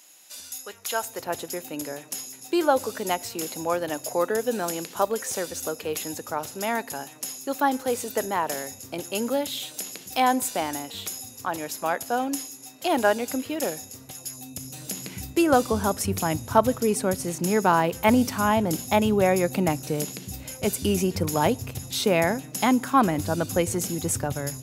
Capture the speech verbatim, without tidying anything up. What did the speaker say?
With just the touch of your finger, BeLocal connects you to more than a quarter of a million public service locations across America. You'll find places that matter in English and Spanish, on your smartphone and on your computer. BeLocal helps you find public resources nearby anytime and anywhere you're connected. It's easy to like, share, and comment on the places you discover.